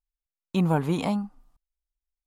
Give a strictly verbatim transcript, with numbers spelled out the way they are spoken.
Involvering